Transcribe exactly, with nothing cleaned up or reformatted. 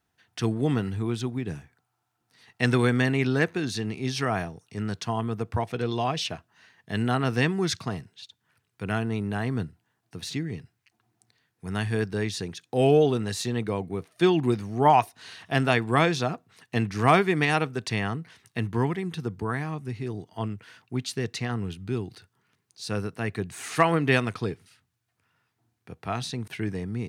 to a woman who was a widow. And there were many lepers in Israel in the time of the prophet Elisha, and none of them was cleansed, but only Naaman the Syrian. When they heard these things, all in the synagogue were filled with wrath, and they rose up and drove him out of the town and brought him to the brow of the hill on which their town was built, so that they could throw him down the cliff. But passing through their midst,